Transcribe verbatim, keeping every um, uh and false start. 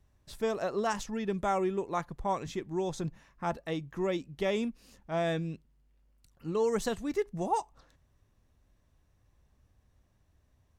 Phil, at last, Reed and Bowery looked like a partnership. Rawson had a great game. Um, Laura says, we did what?